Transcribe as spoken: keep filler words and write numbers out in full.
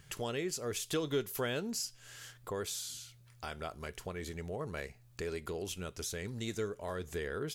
twenties are still good friends. Of course, I'm not in my twenties anymore, and my daily goals are not the same. Neither are theirs.